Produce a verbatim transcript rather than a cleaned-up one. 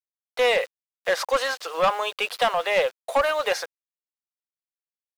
で少しずつ上向いてきたので、これをですね